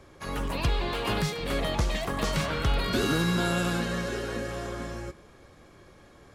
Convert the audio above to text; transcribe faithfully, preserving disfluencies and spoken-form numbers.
Demain